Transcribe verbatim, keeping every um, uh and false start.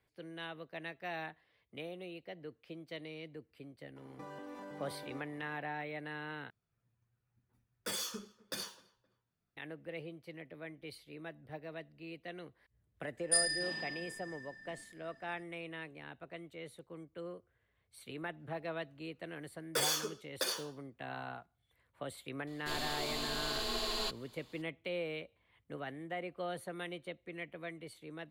స్తున్నావు కనుక నేను ఇక దుఃఖించనే దుఃఖించను. ఓ శ్రీమన్నారాయణ, అనుగ్రహించినటువంటి శ్రీమద్భగవద్గీతను ప్రతిరోజు కనీసము ఒక్క శ్లోకాన్నైనా జ్ఞాపకం చేసుకుంటూ శ్రీమద్భగవద్గీతను అనుసంధానము చేస్తూ ఉంటా. ఓ శ్రీమన్నారాయణ, నువ్వు చెప్పినట్టే, నువ్వందరి కోసమని చెప్పినటువంటి శ్రీమద్